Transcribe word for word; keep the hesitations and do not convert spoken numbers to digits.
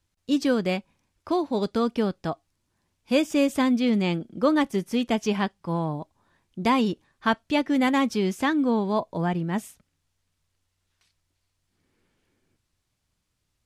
以上で広報東京都へいせいさんじゅうねんごがつついたち発行第はっぴゃくななじゅうさんごうを終わります。